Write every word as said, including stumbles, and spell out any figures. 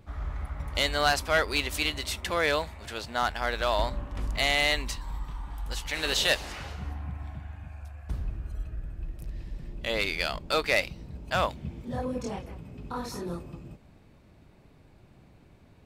In the last part, we defeated the tutorial, which was not hard at all, and let's return to the ship. There you go. Okay. Oh. Lower deck. Arsenal.